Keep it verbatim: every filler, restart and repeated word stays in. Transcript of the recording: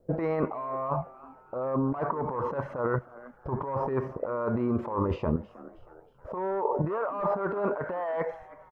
contain a, a microprocessor to process uh, the information. So there are certain attacks